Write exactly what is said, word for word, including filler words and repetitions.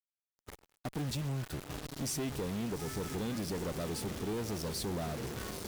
Aprendi muito e sei que ainda vou ter grandes e agradáveis surpresas ao seu lado.